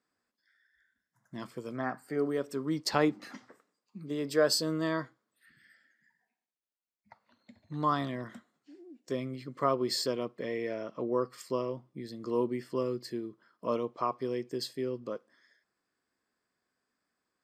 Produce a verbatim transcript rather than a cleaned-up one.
Now for the map field, we have to retype the address in there. Minor thing, you could probably set up a, uh, a workflow using Globiflow to auto-populate this field, but